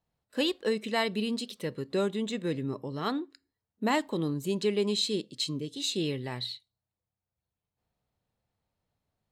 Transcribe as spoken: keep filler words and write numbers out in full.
Kayıp Öyküler birinci kitabı dördüncü bölümü olan Melko'nun zincirlenişi içindeki şiirler.